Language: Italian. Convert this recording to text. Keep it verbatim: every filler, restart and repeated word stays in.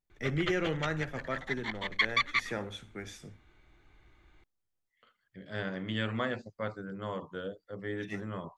Emilia Romagna fa parte del nord, eh? Ci siamo su questo. Eh, Emilia Romagna fa parte del nord? Eh? Avevi detto di Sì, no.